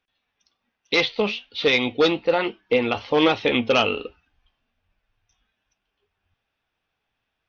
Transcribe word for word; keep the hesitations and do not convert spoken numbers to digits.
Estos se encuentran en la zona central.